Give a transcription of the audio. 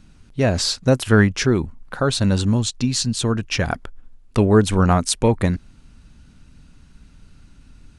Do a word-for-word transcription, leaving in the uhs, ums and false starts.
Yes, that's very true. Carson is a most decent sort of chap. The words were not spoken,